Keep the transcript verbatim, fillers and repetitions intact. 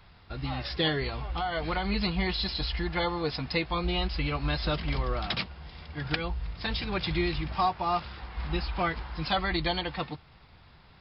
the stereo. Alright, what I'm using here is just a screwdriver with some tape on the end so you don't mess up your uh, your grill. Essentially what you do is you pop off this part. Since I've already done it a couple